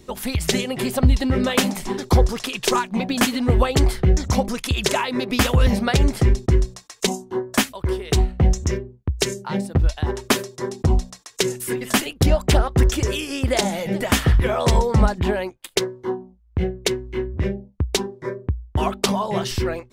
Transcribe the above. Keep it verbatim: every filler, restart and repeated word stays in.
Your face there in case I'm needing remind. Complicated track, maybe needing rewind. Complicated guy, maybe out of his mind. Okay, that's about it. So you think you're complicated, girl, hold my drink. Or call a shrink.